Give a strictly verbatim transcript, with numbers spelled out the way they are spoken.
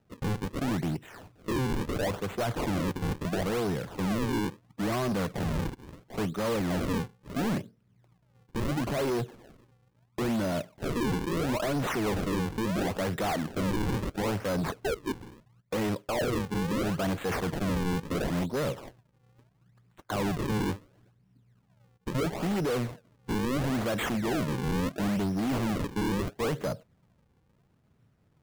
opportunity to self-reflection about earlier. So maybe beyond our time, we're growing as a unit. I can tell you, in the, in the unsolicited feedback I've gotten from boyfriends, they've always been very beneficial to me personal growth. I would be repeat of the reasons that she gave me and the reasons for this breakup.